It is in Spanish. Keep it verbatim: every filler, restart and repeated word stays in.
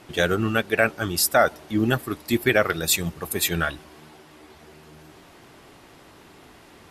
desarrollaron una gran amistad y una fructífera relación profesional.